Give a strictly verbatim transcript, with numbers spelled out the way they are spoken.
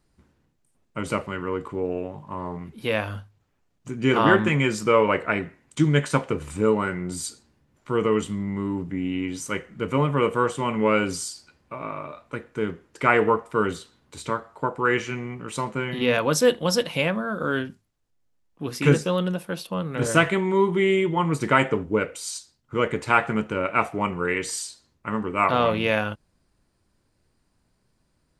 That was definitely really cool. Um, Yeah. the, yeah, the weird thing Um, is though, like I do mix up the villains for those movies. Like the villain for the first one was uh like the guy who worked for his the Stark Corporation or something. yeah, was it was it Hammer or was he the Because villain in the first one the or second movie one was the guy at the whips who like attacked him at the F one race. I remember that Oh one. yeah.